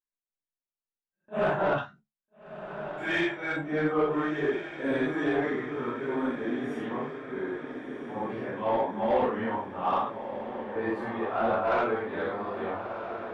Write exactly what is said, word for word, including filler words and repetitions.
Sí, te entiendo, porque en ese día que te comenté que hicimos, eh, como que no, no dormimos nada. De hecho, que a la tarde ya cuando